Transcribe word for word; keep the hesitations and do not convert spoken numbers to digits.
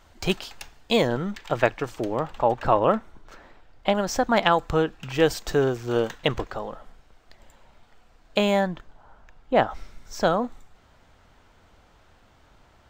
take in a vector four called color, and I'm going to set my output just to the input color. And yeah, so